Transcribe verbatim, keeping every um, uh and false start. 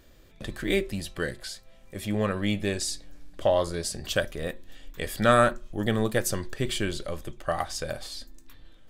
to create these bricks. If you want to read this, pause this and check it. If not, we're going to look at some pictures of the process.